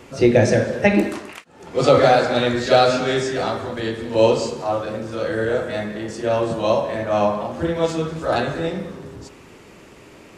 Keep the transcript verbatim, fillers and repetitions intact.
See you guys there. Thank you. What's up, guys? My name is Josh Lacey. I'm from Bayview Bulls, out of the Hinsdale area, and A T L as well. And uh, I'm pretty much looking for anything